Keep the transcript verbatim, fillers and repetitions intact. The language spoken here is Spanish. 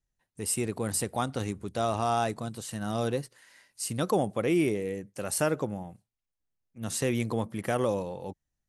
decir, bueno, no sé cuántos diputados hay, cuántos senadores, sino como por ahí eh, trazar como, no sé bien cómo explicarlo o